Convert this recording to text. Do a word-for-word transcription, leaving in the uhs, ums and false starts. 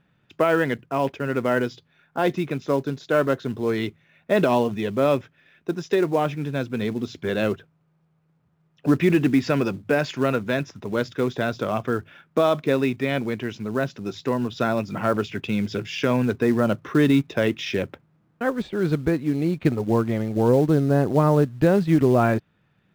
aspiring alternative artist, I T consultant, Starbucks employee, and all of the above that the state of Washington has been able to spit out. Reputed to be some of the best-run events that the West Coast has to offer, Bob Kelly, Dan Winters, and the rest of the Storm of Silence and Harvester teams have shown that they run a pretty tight ship. Harvester is a bit unique in the wargaming world in that while it does utilize